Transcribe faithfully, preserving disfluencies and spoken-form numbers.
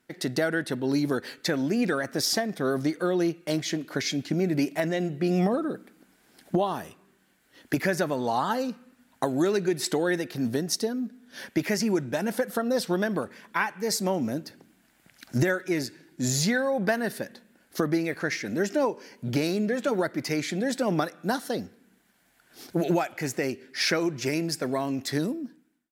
to doubter to believer to leader at the center of the early ancient Christian community and then being murdered. Why? Because of a lie? A really good story that convinced him? Because he would benefit from this? Remember, at this moment, there is zero benefit for being a Christian. There's no gain, there's no reputation, there's no money, nothing. What, because they showed James the wrong tomb?